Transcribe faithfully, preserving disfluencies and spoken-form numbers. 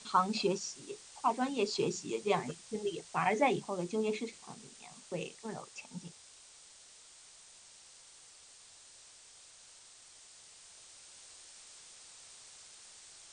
堂学习、跨专业学习这样一个经历，反而在以后的就业市场里面会更有前景。